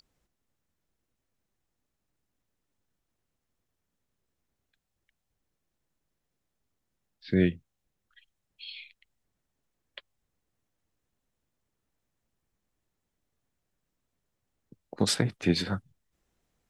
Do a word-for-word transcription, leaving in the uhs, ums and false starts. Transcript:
Sei. Com certeza.